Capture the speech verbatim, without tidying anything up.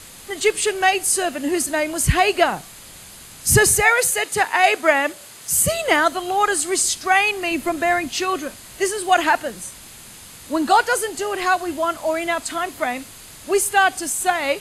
an Egyptian maidservant whose name was Hagar. So Sarah said to Abraham, see now, the Lord has restrained me from bearing children. This is what happens. When God doesn't do it how we want or in our time frame, we start to say,